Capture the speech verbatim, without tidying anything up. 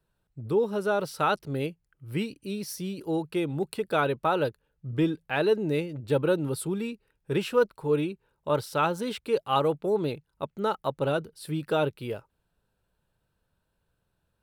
दो हजार सात में, वीईसीओ के मुख्य कार्यपालक बिल एलन ने जबरन वसूली, रिश्वतखोरी और साजिश के आरोपों में अपना अपराध स्वीकार किया।